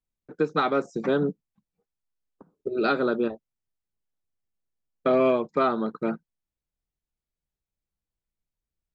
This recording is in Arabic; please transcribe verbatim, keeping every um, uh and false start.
تسمع بس، فاهم؟ في الاغلب يعني. اه، فاهمك فاهم.